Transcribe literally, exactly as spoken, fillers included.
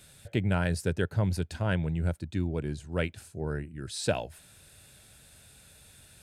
recognize that there comes a time when you have to do what is right for yourself.